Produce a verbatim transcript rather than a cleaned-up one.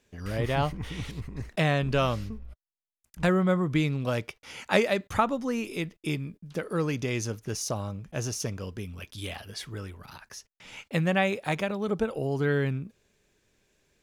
right, Al? And um, I remember being like, I, I probably in, in the early days of this song as a single being like, yeah, this really rocks. And then I, I got a little bit older and